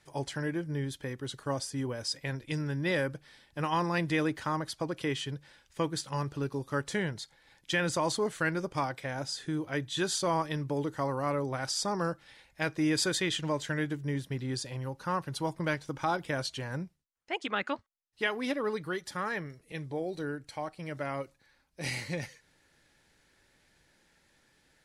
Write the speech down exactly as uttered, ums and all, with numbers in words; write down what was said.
alternative newspapers across the U S, and In the Nib, an online daily comics publication focused on political cartoons. Jen is also a friend of the podcast who I just saw in Boulder, Colorado last summer at the Association of Alternative News Media's annual conference. Welcome back to the podcast, Jen. Thank you, Michael. Yeah, we had a really great time in Boulder talking about